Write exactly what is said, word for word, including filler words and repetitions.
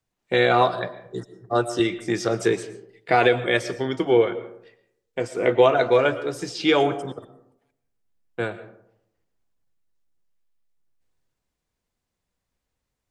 É, é, Round Six, isso, Round Six. Cara, essa foi muito boa. Essa- agora, agora eu assisti a última. É.